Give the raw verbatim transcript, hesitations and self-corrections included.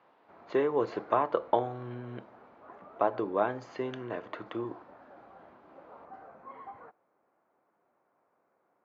There was but on but one thing left to do.